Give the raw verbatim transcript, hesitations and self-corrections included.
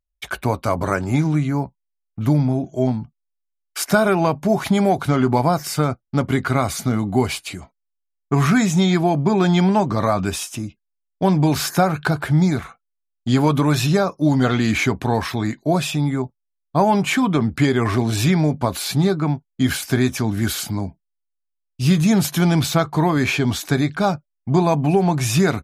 Кто-то обронил ее, думал он. Старый лопух не мог налюбоваться на прекрасную гостью. В жизни его было немного радостей. Он был стар как мир. Его друзья умерли еще прошлой осенью, а он чудом пережил зиму под снегом и встретил весну. Единственным сокровищем старика был обломок зеркала,